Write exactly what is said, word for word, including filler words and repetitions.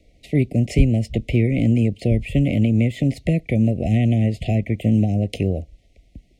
Frequency must appear in the absorption and emission spectrum of ionized hydrogen molecule.